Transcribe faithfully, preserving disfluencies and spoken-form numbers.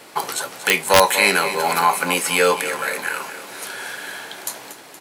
Oh, there's a big volcano going off in Ethiopia right now.